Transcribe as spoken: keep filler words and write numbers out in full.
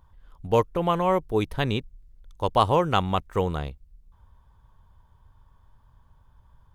বৰ্তমানৰ পৈথানীত কপাহৰ নামমাত্ৰও নাই।